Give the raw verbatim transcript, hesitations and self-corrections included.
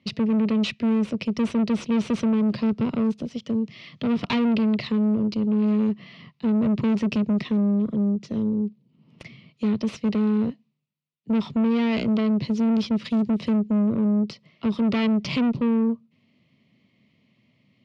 Beispiel, wenn du dann spürst: „Okay, das und das löst es in meinem Körper aus“, dass ich dann darauf eingehen kann und dir neue, ähm, Impulse geben kann und, ähm, ja, dass wir da noch mehr in deinen persönlichen Frieden finden und auch in deinem Tempo.